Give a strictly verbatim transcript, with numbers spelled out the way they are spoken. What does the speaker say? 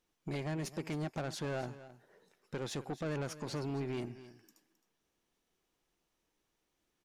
Megan es pequeña para su edad, pero se ocupa de las cosas muy bien.